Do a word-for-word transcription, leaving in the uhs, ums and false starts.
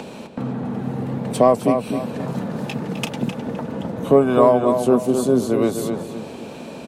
Toffee coated all with surfaces. It was